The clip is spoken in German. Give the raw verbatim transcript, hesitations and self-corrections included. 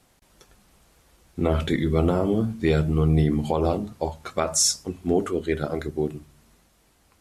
Nach der Übernahme werden nun neben Rollern auch Quads und Motorräder angeboten.